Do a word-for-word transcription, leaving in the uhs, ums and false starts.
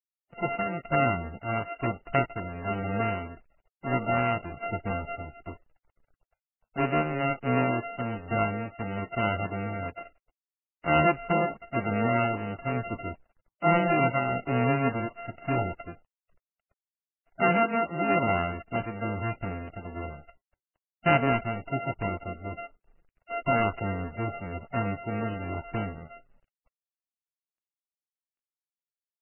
At the same time, I stood patiently on the maid, regarded the Winchester. Within that nourishing dullness in which I had emerged, I had felt with a mild intensity only of our immediate security. I had not realized what had been happening to the world, had not anticipated this startling vision of unfamiliar things.